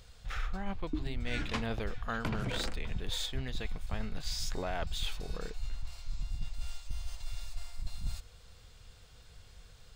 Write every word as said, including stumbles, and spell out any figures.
probably make another armor stand as soon as I can find the slabs for it.